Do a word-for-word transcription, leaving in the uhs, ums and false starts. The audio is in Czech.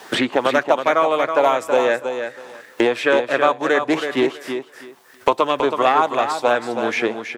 Říkáme, tak ta paralela, která zde je, je, že Eva bude dychtit potom, aby vládla svému muži.